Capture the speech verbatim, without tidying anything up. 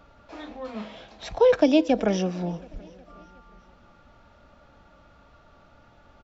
сколько лет я проживу